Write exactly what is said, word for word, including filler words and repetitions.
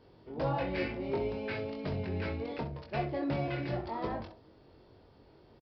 What is it that can make you happy?